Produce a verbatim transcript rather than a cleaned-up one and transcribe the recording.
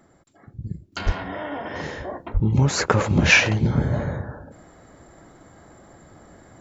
музыка в машину